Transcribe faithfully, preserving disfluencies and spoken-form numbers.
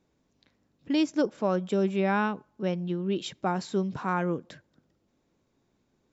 please look for Gregoria when you reach Bah Soon Pah Road